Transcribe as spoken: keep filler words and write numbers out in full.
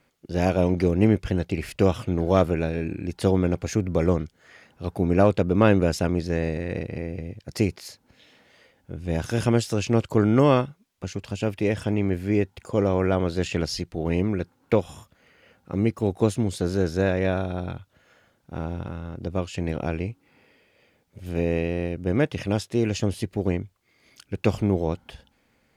זה היה רעיון גאוני מבחינתי לפתוח נורה וליצור ממנה פשוט בלון. רק הוא מילא אותה במים ועשה מזה עציץ. ואחרי חמש עשרה שנות קולנוע, פשוט חשבתי איך אני מביא את כל העולם הזה של הסיפורים לתוך המיקרוקוסמוס הזה. זה היה הדבר שנראה לי. ובאמת הכנסתי לשם סיפורים, לתוך נורות.